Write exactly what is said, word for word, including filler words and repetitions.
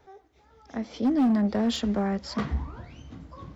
афина иногда ошибается